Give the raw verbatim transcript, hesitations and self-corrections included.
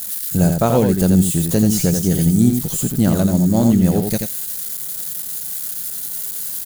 La parole est à Monsieur Stanislas Guerini pour soutenir l'amendement numéro quatre.